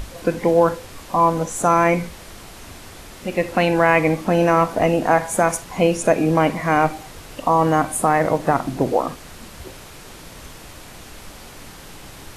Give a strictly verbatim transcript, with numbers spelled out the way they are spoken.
the door on the side. Take a clean rag and clean off any excess paste that you might have on that side of that door.